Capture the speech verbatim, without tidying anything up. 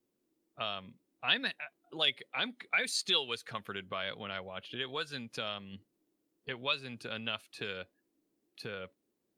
Um, I'm like I'm I still was comforted by it when I watched it. It wasn't um, it wasn't enough to to